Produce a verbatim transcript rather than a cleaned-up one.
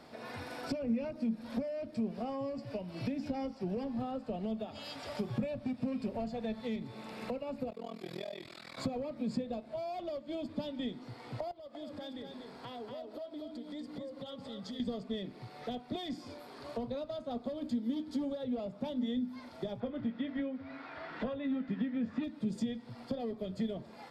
So he had to go to house, from this house to one house to another, to pray people to usher them in. Others don't want to hear it. So I want to say that all of you standing, all of you standing, I welcome you to these programs in Jesus' name. That please, organizers are coming to meet you where you are standing. They are coming to give you, calling you to give you seat to seat, so that we continue.